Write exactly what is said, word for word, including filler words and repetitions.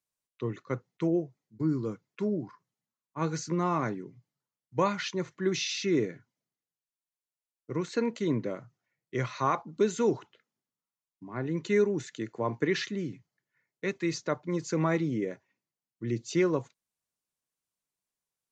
Только то было тур. Ах, знаю, башня в Плюще. Russenkinder, ihr habt besucht. Маленькие русские к вам пришли. Это истопница Мария влетела в